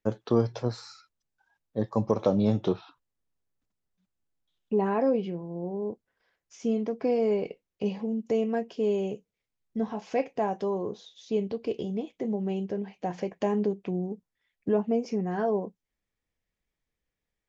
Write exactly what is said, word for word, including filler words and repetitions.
todos estos eh, comportamientos. Claro, yo siento que es un tema que nos afecta a todos. Siento que en este momento nos está afectando, tú lo has mencionado,